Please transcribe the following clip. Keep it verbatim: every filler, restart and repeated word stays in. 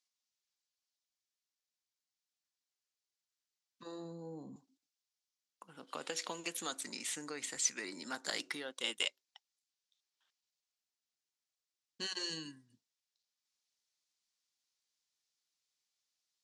おお。そっか、私今月末にすんごい久しぶりにまた行く予定で。うーん。